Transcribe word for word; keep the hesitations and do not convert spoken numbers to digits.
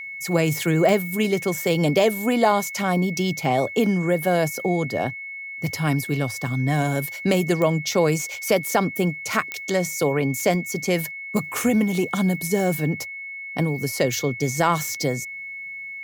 its way through every little thing and every last tiny detail in reverse order. The times we lost our nerve, made the wrong choice, said something tactless or insensitive, were criminally unobservant, and all the social disasters